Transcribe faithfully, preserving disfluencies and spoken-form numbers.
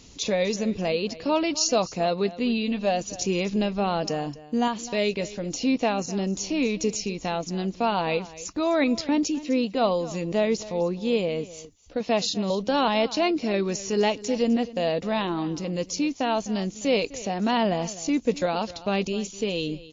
chose and played college soccer with the University of Nevada, Las Vegas from two thousand two to two thousand five, scoring twenty-three goals in those four years. Professional Diachenko was selected in the third round in the two thousand six M L S Superdraft by D C